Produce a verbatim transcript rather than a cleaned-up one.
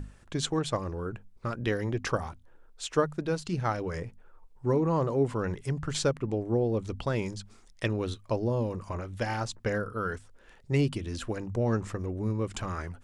His horse onward, not daring to trot, struck the dusty highway, rode on over an imperceptible roll of the plains, and was alone on a vast bare earth, naked as when born from the womb of time,